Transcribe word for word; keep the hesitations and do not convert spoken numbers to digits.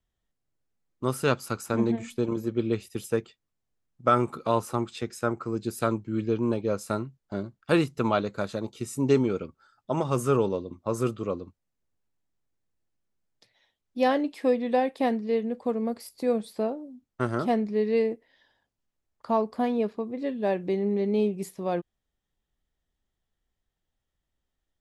Nasıl yapsak? Hı Seninle hı. güçlerimizi birleştirsek. Ben k- alsam çeksem kılıcı, sen büyülerinle gelsen. He? Her ihtimale karşı. Hani kesin demiyorum. Ama hazır olalım. Hazır duralım. Yani köylüler kendilerini korumak istiyorsa Hı hı. kendileri kalkan yapabilirler. Benimle ne ilgisi var?